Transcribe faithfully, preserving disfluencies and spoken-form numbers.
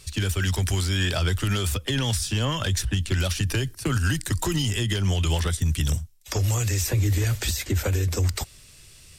qu'il a fallu composer avec le neuf et l'ancien, explique l'architecte Luc Cogny également devant Jacqueline Pinon. Pour moi, les singulières puisqu'il fallait d'autres.